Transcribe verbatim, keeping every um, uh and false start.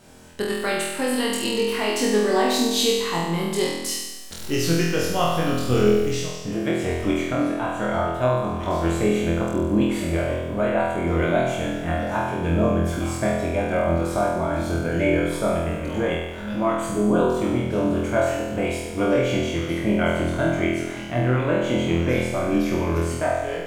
But the French president indicated the relationship had mended. Et ce déplacement après notre échange. The visit, which comes after our telephone conversation a couple of weeks ago, right after your election, and after the moments we spent together on the sidelines of the NATO summit in Madrid, marks the will to rebuild a trust-based relationship between our two countries, and a relationship based on mutual respect.